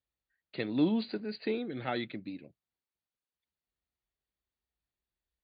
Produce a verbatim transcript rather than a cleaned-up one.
can lose to this team and how you can beat them.